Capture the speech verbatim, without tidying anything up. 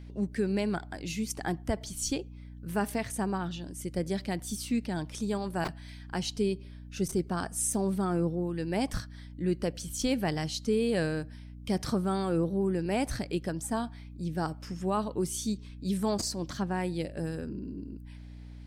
ou que même juste un tapissier va faire sa marge. C'est-à-dire qu'un tissu qu'un client va acheter, je sais pas, cent vingt euros le mètre, le tapissier va l'acheter euh, quatre-vingts euros le mètre, et comme ça, il va pouvoir aussi, il vend son travail euh,